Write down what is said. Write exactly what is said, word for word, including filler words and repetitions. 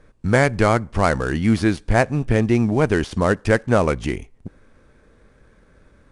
Mad Dog Primer uses patent-pending WeatherSmart technology.